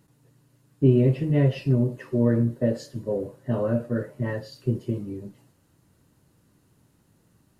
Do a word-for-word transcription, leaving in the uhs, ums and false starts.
The international touring festival, however, has continued.